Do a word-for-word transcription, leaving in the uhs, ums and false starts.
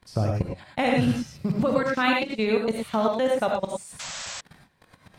cycle. And what we're trying to do is help this couple